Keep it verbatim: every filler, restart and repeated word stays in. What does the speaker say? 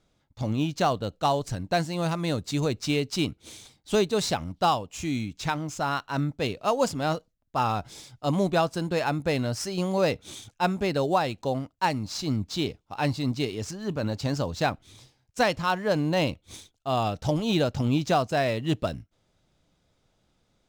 统一教的高层，但是因为他没有机会接近，所以就想到去枪杀安倍。而、啊、为什么要把呃目标针对安倍呢？是因为安倍的外公岸信介，岸信介也是日本的前首相，在他任内呃同意了统一教在日本